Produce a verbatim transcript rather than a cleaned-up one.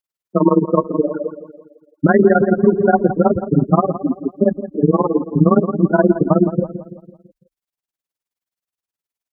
Someone talked about maybe I can think about the drugs and parties to test the line for nineteen days of